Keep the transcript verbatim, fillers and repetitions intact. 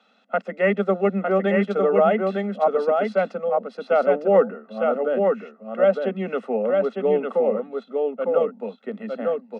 At the gate of the wooden buildings to the right, buildings to the right, sentinel opposite sat a warder, sat a warder, dressed in uniform with gold cord, with gold cord, a notebook in his hand.